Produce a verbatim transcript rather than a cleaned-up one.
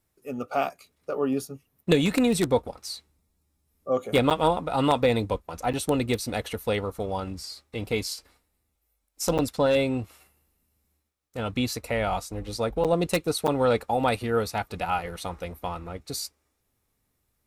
in the pack that we're using? No, you can use your book ones. Okay. Yeah, I'm not, I'm not banning book ones. I just want to give some extra flavorful ones in case someone's playing, you know, Beasts of Chaos, and they're just like, well, let me take this one where like all my heroes have to die or something fun. Like, just